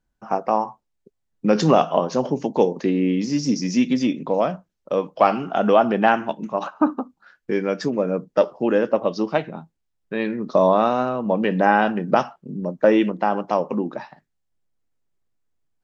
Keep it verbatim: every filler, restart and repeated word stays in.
khá to. Nói chung là ở trong khu phố cổ thì gì gì gì gì cái gì cũng có ấy. Ờ, quán à, đồ ăn Việt Nam họ cũng có. Thì nói chung là tập khu đấy là tập hợp du khách mà, nên có món miền Nam, miền Bắc, món Tây, món ta, món Tàu có đủ cả.